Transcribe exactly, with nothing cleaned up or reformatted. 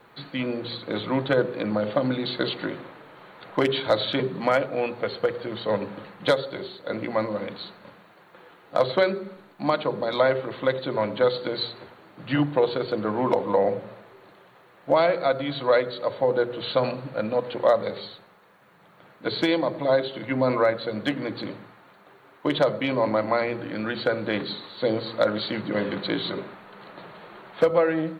These things is rooted in my family's history, which has shaped my own perspectives on justice and human rights. I've spent much of my life reflecting on justice, due process, and the rule of law. Why are these rights afforded to some and not to others? The same applies to human rights and dignity, which have been on my mind in recent days since I received your invitation. February